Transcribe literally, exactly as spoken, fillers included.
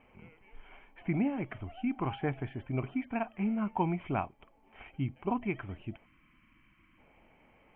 Στη νέα εκδοχή προσέθεσε στην ορχήστρα ένα ακόμη φλάουτ. Η πρώτη εκδοχή